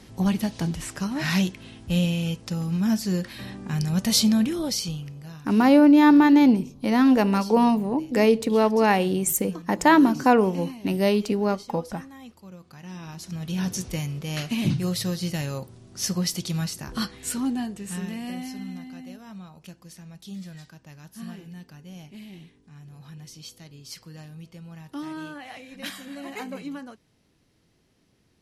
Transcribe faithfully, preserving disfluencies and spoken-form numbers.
終わりだったんですか？はい、えー、とまずあの私の両親がamayoni amanene era nga magonvu gayitibwa bwayise ate amakalubo ne gayitibwa kopa。その理髪店で幼少時代を過ごしてきました。あ、そうなんですね。はい、その中では、まあ、お客様近所の方が集まる中で、はい、あのお話ししたり宿題を見てもらったり。あ、いいですね。あの今の